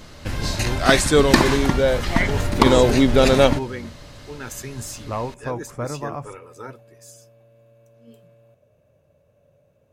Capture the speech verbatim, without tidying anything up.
I still don't believe that, you know, we've done enough. La odsaugsverva